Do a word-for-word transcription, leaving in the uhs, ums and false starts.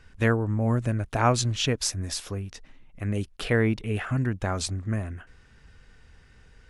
There were more than a thousand ships in this fleet, and they carried a hundred thousand men.